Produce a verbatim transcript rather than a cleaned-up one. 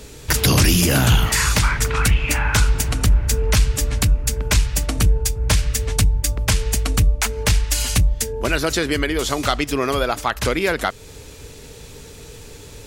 Buenas noches, bienvenidos a un capítulo nuevo de La Factoría, el cap-